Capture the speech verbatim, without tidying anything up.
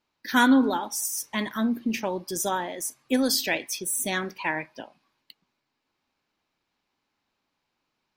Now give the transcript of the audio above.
Carnal lusts and uncontrolled desires illustrates his sound character.